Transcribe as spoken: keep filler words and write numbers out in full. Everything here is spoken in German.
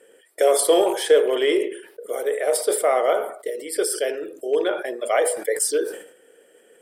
Gaston Chevrolet war der erste Fahrer, der dieses Rennen ohne einen Reifenwechsel